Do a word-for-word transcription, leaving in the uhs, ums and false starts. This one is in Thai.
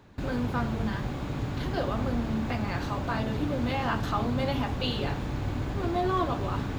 มึงฟังกูนะถ้าเกิดว่ามึงแต่งงานกับเขาไปโดยที่มึงไม่ได้รักเขาไม่ได้แฮปปี้อ่ะมันไม่รอดหรอกวะ